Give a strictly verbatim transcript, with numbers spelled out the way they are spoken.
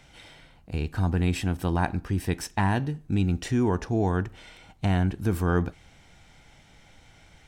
a combination of the Latin prefix ad, meaning to or toward, and the verb